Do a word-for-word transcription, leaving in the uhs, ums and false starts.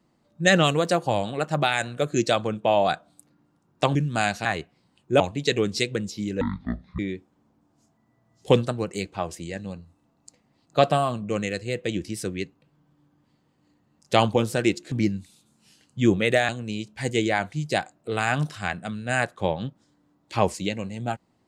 แน่นอนว่าเจ้าของรัฐบาลก็คือจอมพลป.อ่ะต้องขึ้นมาใช่แล้วที่จะโดนเช็คบัญชีเลยคือพลตำรวจเอกเผ่าศรีอานนท์ก็ต้องโดนในประเทศไปอยู่ที่สวิตจอมพลสฤษดิ์บินอยู่ไม่ได้ทั้งนี้พยายามที่จะล้างฐานอำนาจของเผ่าศรีอานนท์ให้มาก